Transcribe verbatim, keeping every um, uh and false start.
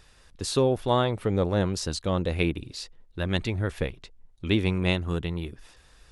The soul flying from the limbs has gone to Hades, lamenting her fate, leaving manhood and youth.